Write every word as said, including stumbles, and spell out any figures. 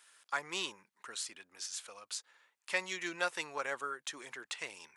"I mean," proceeded Missus Phillips, "can you do nothing whatever to entertain